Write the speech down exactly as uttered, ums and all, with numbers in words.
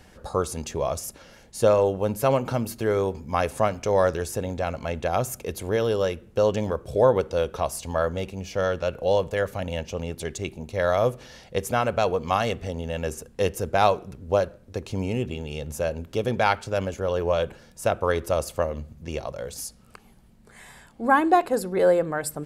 person to us. So when someone comes through my front door, they're sitting down at my desk, it's really like building rapport with the customer, making sure that all of their financial needs are taken care of. It's not about what my opinion is, it's about what the community needs, and giving back to them is really what separates us from the others. Rhinebeck has really immersed themselves